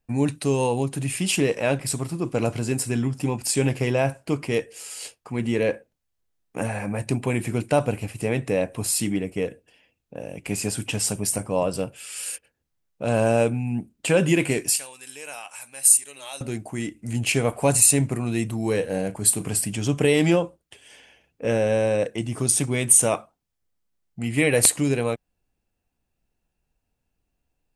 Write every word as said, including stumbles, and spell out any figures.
Molto, molto difficile e anche e soprattutto per la presenza dell'ultima opzione che hai letto che, come dire, eh, mette un po' in difficoltà perché effettivamente è possibile che, eh, che sia successa questa cosa. Ehm, c'è da dire che siamo nell'era Messi-Ronaldo in cui vinceva quasi sempre uno dei due, eh, questo prestigioso premio, eh, e di conseguenza mi viene da escludere